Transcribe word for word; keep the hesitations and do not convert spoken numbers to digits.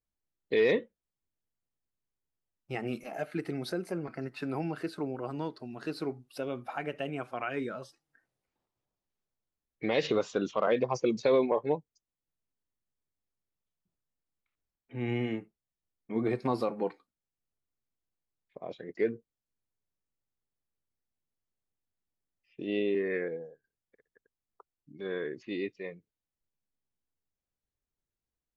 ايه. يعني قفلة المسلسل ما كانتش ان هم خسروا مراهنات، هم خسروا بسبب حاجة تانية فرعية اصلا. ماشي، بس الفرعية دي حصلت بسبب المراهنات. امم وجهة نظر برضه. فعشان كده في في ايه تاني؟